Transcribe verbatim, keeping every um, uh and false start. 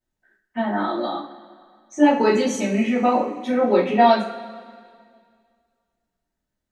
太难了。现在国际形势包括就是我知道